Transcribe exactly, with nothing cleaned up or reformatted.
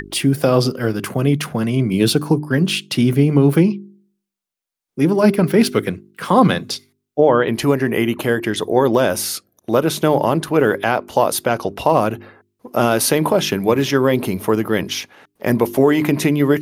two thousand or the twenty twenty musical Grinch T V movie? Leave a like on Facebook and comment. Or in two hundred eighty characters or less, let us know on Twitter at PlotSpacklePod. Uh, same question. What is your ranking for the Grinch? And before you continue, Rich,